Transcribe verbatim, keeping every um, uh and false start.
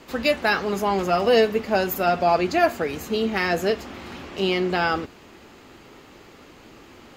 forget that one as long as I live, because uh, Bobby Jeffries, he has it, and um,